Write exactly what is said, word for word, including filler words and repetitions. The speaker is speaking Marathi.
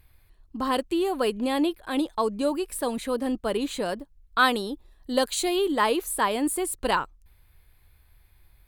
भारतीय वैज्ञानिक आणि औद्योगिक संशोधन परिषद आणि लक्षई लाइफ सायन्सेस प्रा.